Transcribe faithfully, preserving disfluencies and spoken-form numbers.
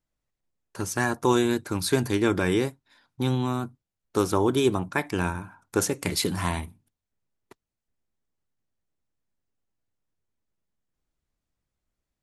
Thật ra tôi thường xuyên thấy điều đấy ấy, nhưng ờ, tớ giấu đi bằng cách là tớ sẽ kể chuyện hài.